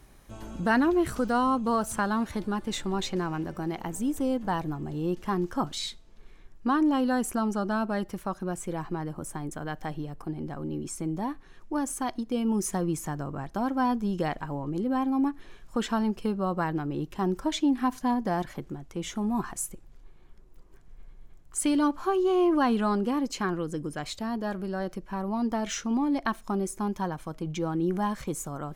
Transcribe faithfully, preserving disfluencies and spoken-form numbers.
به نام خدا، با سلام خدمت شما شنوندگان عزیز برنامه کنکاش. من لیلا اسلامزاده با اتفاق بصیر احمد حسین زاده تهیه کننده و نویسنده و از سعید موسوی صدا بردار و دیگر عوامل برنامه خوشحالیم که با برنامه کنکاش این هفته در خدمت شما هستیم. سیلاب‌های ویرانگر چند روز گذشته در ولایت پروان در شمال افغانستان تلفات جانی و خسارات